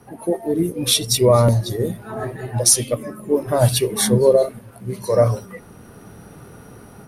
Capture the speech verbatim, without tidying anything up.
kuko uri mushiki wanjye, ndaseka kuko ntacyo ushobora kubikoraho